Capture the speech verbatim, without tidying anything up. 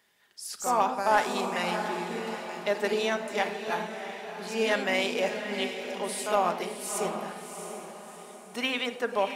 Skapa i mig, Gud, ett rent hjärta. Ge mig ett nytt och stadigt sinne. Driv inte bort